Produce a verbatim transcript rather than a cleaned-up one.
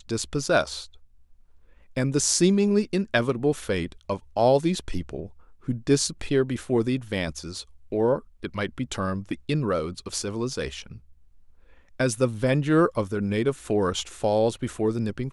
dispossessed, and the seemingly inevitable fate of all these people who disappear before the advances, or it might be termed the inroads of civilization, as the verdure of their native forest falls before the nipping